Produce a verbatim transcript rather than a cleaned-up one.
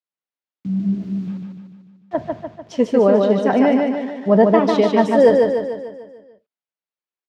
其实我的学校，因为我的大学它是